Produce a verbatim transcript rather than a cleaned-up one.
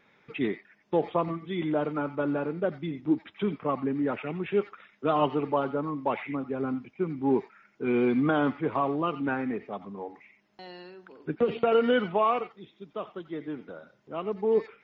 ki, doksanıncı illərin əvvəllərində biz bu bütün problemi yaşamışıq və Azərbaycanın başına gələn bütün bu e, mənfi hallar nəyin hesabına olur? Göstərilir, var, istintaq da gedir də. Yəni bu